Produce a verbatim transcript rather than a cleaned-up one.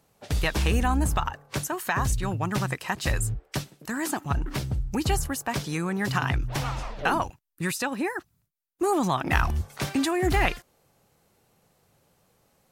Get paid on the spot. So fast, you'll wonder what the catch is. There isn't one. We just respect you and your time. Oh, you're still here? Move along now. Enjoy your day.